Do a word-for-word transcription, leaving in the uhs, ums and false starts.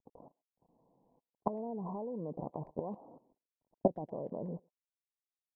Olen aina halunnut rakastua epätoivoisesti.